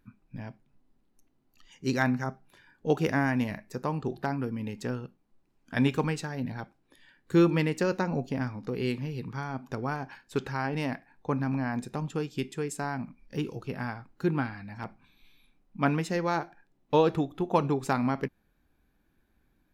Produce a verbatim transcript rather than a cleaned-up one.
นะครับอีกอันครับ โอ เค อาร์ เนี่ยจะต้องถูกตั้งโดย Manager อันนี้ก็ไม่ใช่นะครับคือ Manager ตั้ง โอ เค อาร์ ของตัวเองให้เห็นภาพแต่ว่าสุดท้ายเนี่ยคนทำงานจะต้องช่วยคิดช่วยสร้างไอ้ โอ เค อาร์ ขึ้นมานะครับมันไม่ใช่ว่าเออถูกทุกคนถูกสั่งมาเป็น